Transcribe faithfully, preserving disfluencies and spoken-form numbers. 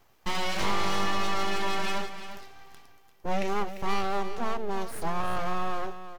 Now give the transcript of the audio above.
Where you found the Messiah.